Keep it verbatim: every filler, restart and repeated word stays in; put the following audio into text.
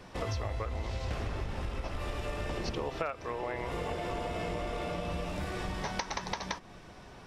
That's the wrong button. Still fat rolling.